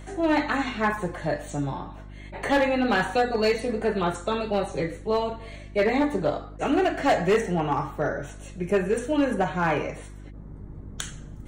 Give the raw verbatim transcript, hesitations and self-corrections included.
This one, I have to cut some off. Cutting into my circulation because my stomach wants to explode. Yeah, they have to go. I'm gonna cut this one off first because this one is the highest.